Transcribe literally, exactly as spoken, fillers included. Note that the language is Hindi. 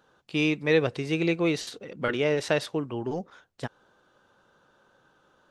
कि मेरे भतीजे के लिए कोई इस- बढ़िया ऐसा स्कूल ढूंढूं